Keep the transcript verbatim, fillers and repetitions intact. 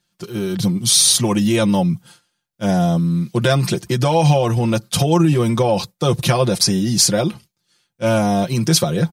liksom slår igenom um, ordentligt. Idag har hon ett torg och en gata uppkallad efter sig i Israel. Uh, inte i Sverige,